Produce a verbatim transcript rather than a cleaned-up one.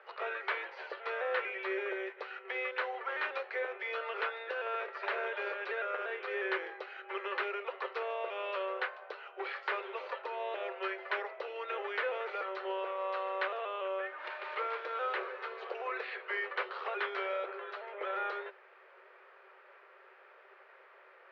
قلبي تسمايلي بيني وبينك هادي نغناتها ليالي من غير نقدر وحتى الأخبار ما يفرقونا ويا العمار. فلا تقول حبيبك خلاك ما